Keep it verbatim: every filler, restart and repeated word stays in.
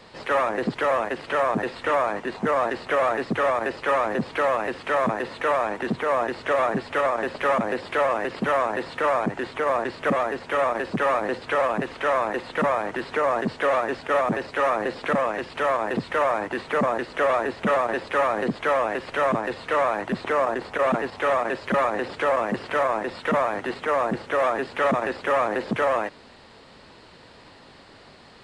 Destroy, destroy, destroy, destroy, destroy, destroy, destroy, destroy, destroy, destroy, destroy, destroy, destroy, destroy, destroy, destroy, destroy, destroy, destroy, destroy, destroy, destroy, destroy, destroy, destroy, destroy, destroy, destroy, destroy, destroy, destroy, destroy, destroy, destroy, destroy, destroy, destroy, destroy, destroy, destroy, destroy, destroy, destroy, destroy, destroy, destroy, destroy, destroy, destroy, destroy, destroy.